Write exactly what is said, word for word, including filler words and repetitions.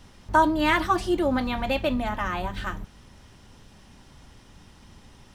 ตอนนี้เท่าที่ดูมันยังไม่ได้เป็นเนื้อร้ายอะค่ะ